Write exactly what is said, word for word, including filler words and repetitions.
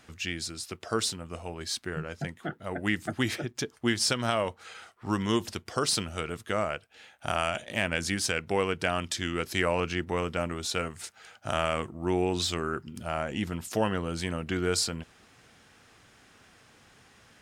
of Jesus, the person of the Holy Spirit. I think uh, we've we've we've somehow removed the personhood of God, uh, and as you said, boil it down to a theology, boil it down to a set of uh, rules or uh, even formulas. You know, do this and